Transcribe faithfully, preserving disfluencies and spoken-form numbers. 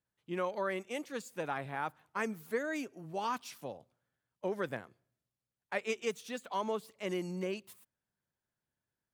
you know, or in interests that I have, I'm very watchful over them. I, it, it's just almost an innate thing.